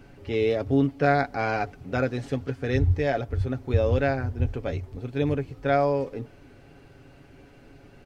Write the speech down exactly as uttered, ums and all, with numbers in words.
que apunta a dar atención preferente a las personas cuidadoras de nuestro país. Nosotros tenemos registrado en